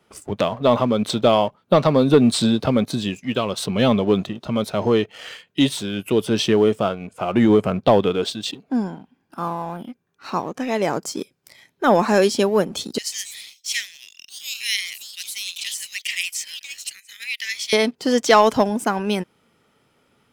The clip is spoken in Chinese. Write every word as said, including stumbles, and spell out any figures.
辅导，让他们知道，让他们认知他们自己遇到了什么样的问题，他们才会一直做这些违反法律、违反道德的事情。嗯，哦，好，大概了解。那我还有一些问题，就是像我自己就是会开车，常常会遇到一些就是交通上面